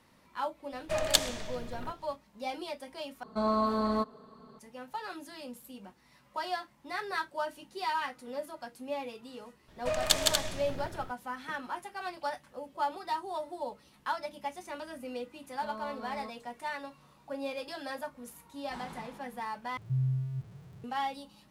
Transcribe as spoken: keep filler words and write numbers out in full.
au kuna mtu ambaye ni mgonjwa, ambapo jamii inatakiwa ifahamu. Mfano mzuri msiba. Kwa hiyo namna ya kuwafikia watu, unaweza ukatumia redio na ukatumia watu wengi, watu wakafahamu, hata kama ni kwa, kwa muda huo huo au dakika chache ambazo zimepita, labda kama ni baada ya dakika tano, kwenye redio mnaanza kusikia taarifa za habari mbali.